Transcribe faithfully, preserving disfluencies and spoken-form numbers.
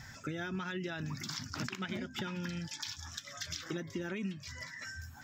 Kaya mahal yan kasi mahirap siyang tilad-tilarin.